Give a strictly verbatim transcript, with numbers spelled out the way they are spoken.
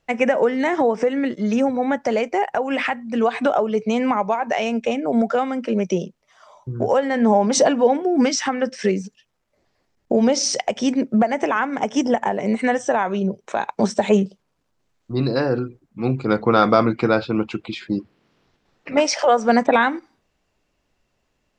احنا كده قلنا هو فيلم ليهم هما التلاتة، او لحد لوحده او الاتنين مع بعض ايا كان، ومكون من كلمتين. مم. وقلنا ان هو مش قلب امه ومش حملة فريزر، ومش اكيد بنات العم، اكيد لا لان احنا لسه لاعبينه فمستحيل. مين قال؟ ممكن اكون عم بعمل كده عشان ما تشكيش فيه. ماشي خلاص، بنات العم.